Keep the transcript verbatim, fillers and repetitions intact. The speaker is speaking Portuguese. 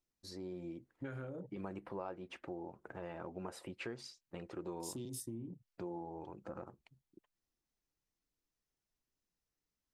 e, Aham. e manipular ali, tipo, é, algumas features dentro do, Sim, sim. do, da,